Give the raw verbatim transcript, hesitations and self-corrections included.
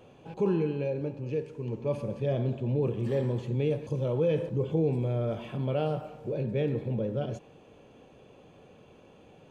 كل المنتوجات تكون متوفرة فيها من تمور غلال موسمية، خضروات، لحوم حمراء وألبان، لحوم بيضاء.